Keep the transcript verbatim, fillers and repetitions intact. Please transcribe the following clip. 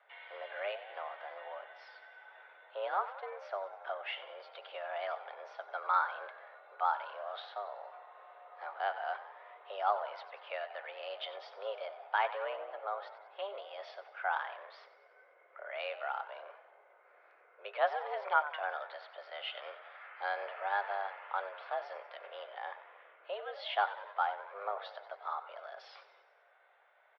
in the great northern woods. He often sold potions to cure ailments of the mind, body, or soul. However, he always procured the reagents needed by doing the most heinous of crimes, grave robbing. Because of his nocturnal disposition and rather unpleasant demeanor, he was shunned by most of the populace.